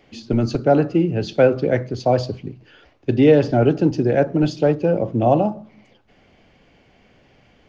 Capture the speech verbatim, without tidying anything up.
The municipality has failed to act decisively. The D A has now written to the administrator of Nala